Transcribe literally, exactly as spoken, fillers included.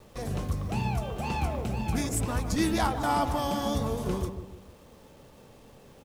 Miss Nigeria, love.